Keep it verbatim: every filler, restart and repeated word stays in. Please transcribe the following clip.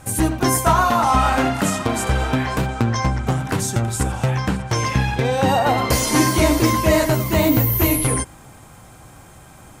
Superstar. I'm a superstar. Yeah. You can be better than you think you